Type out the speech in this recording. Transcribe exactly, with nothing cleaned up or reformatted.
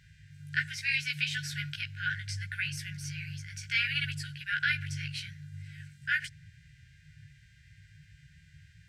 Aquasphere is the official swim kit partner to the Great Swim Series, and today we're going to be talking about eye protection. Eye